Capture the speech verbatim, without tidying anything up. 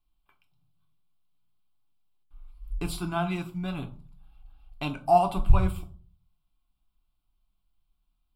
It's the ninetieth minute and all to play for.